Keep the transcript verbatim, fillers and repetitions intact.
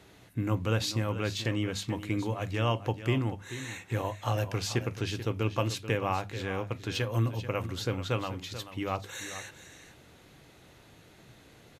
noblesně oblečený ve smokingu a dělal popinu, jo, ale prostě protože to byl pan zpěvák, že jo, protože on opravdu se musel naučit zpívat.